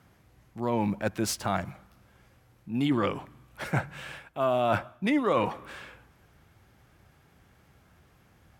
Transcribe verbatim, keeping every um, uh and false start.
Rome at this time. Nero. uh, Nero.